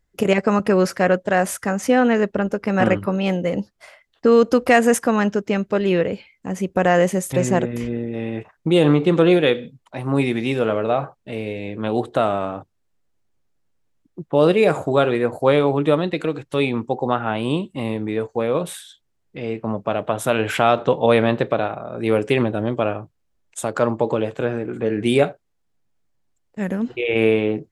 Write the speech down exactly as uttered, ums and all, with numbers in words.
Quería como que buscar otras canciones de pronto que me Mm. recomienden. ¿Tú, tú qué haces como en tu tiempo libre, así para desestresarte? Eh, bien, mi tiempo libre es muy dividido, la verdad. Eh, me gusta, podría jugar videojuegos. Últimamente creo que estoy un poco más ahí en videojuegos, eh, como para pasar el rato, obviamente para divertirme también, para sacar un poco el estrés del, del día. Claro. Eh,